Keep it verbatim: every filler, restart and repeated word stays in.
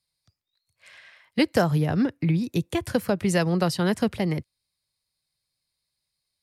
Le thorium, lui, est quatre fois plus abondant sur notre planète.